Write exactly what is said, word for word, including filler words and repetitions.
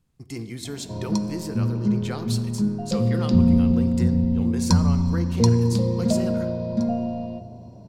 LinkedIn users don't visit other leading job sites. So if you're not looking on LinkedIn, you'll miss out on great candidates like Sandra.